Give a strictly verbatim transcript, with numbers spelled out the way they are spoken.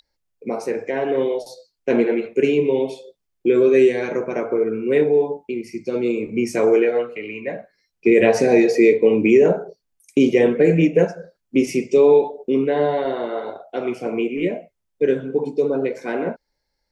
más cercanos, también a mis primos. Luego de ahí agarro para Pueblo Nuevo y visito a mi bisabuela Evangelina, que gracias a Dios sigue con vida. Y ya en Pailitas visito una, a mi familia, pero es un poquito más lejana.